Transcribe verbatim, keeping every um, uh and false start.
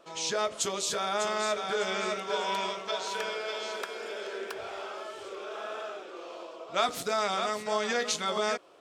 شب چو شب دلوار رفتم اما یک نبرد